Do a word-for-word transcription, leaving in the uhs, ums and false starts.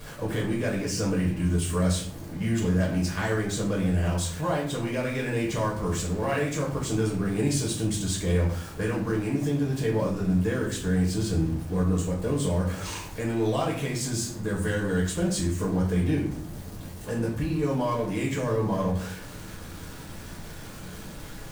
okay, we got to get somebody to do this for us. Usually that means hiring somebody in-house. Right. So we got to get an H R person. Well, right. An H R person doesn't bring any systems to scale. They don't bring anything to the table other than their experiences, and Lord knows what those are. And in a lot of cases, they're very, very expensive for what they do. And the P E O model, the H R O model,